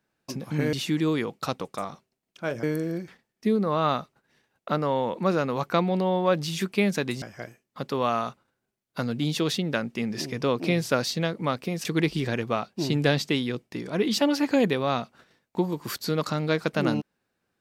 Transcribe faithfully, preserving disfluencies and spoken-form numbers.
自主療養かとか、はいはい、っていうのはあのまずあの若者は自主検査で、はいはい、あとはあの臨床診断っていうんですけど、うん、検査しな、まあ、検査職歴があれば診断していいよっていう、うん、あれ医者の世界ではごくごく普通の考え方なんで、うん